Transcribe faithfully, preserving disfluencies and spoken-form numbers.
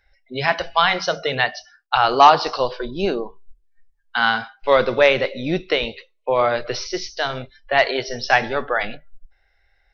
And you have to find something that's uh, logical for you, uh, for the way that you think, for the system that is inside your brain.